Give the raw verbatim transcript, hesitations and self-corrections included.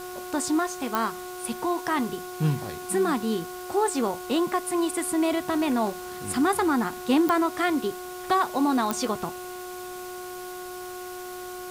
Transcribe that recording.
としましては施工管理、うん、つまり工事を円滑に進めるためのさまざまな現場の管理が主なお仕事。